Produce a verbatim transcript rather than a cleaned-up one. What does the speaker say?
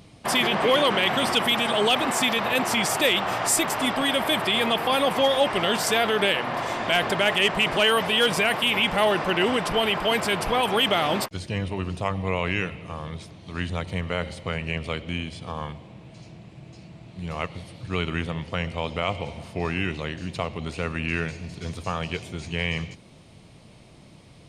Seeded Boilermakers defeated eleventh-seeded N C State sixty-three to fifty in the Final Four opener Saturday. Back-to-back A P Player of the Year Zach Edey powered Purdue with twenty points and twelve rebounds. This game is what we've been talking about all year. Um, the reason I came back is playing games like these. Um, you know, I, really the reason I've been playing college basketball for four years. Like, we talk about this every year, and, and to finally get to this game.